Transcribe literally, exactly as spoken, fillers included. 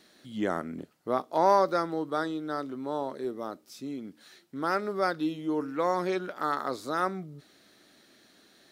ین و آدم بین الماء و الطین من ولی الله الاعظم